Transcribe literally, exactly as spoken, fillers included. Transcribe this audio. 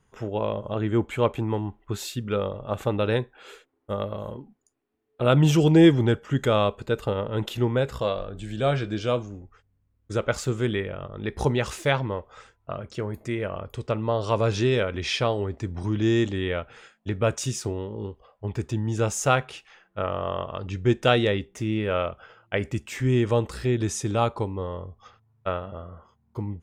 pour euh, arriver au plus rapidement possible à, à Fandalin. Euh, à la mi-journée, vous n'êtes plus qu'à peut-être un, un kilomètre euh, du village et déjà vous, vous apercevez les, euh, les premières fermes euh, qui ont été euh, totalement ravagées. Les champs ont été brûlés, les, euh, les bâtisses ont, ont, ont été mises à sac, euh, du bétail a été, euh, a été tué, éventré, laissé là comme, euh, euh, comme